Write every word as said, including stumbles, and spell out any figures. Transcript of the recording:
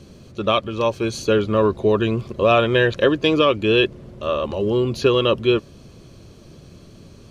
The doctor's office, there's no recording allowed in there. Everything's all good. Uh, my wound's healing up good.